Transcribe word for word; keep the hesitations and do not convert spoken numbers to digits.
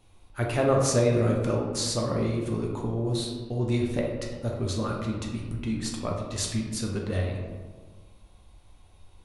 I cannot say that I felt sorry for the cause or the effect that was likely to be produced by the disputes of the day.